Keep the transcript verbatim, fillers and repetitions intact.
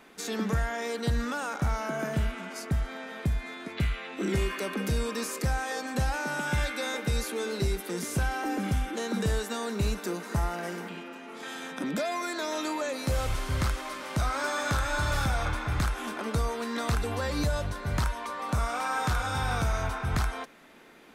Bright in my eyes, look up to the sky and I got this relief inside, and there's no need to hide. I'm going all the way up, up. I'm going all the way up.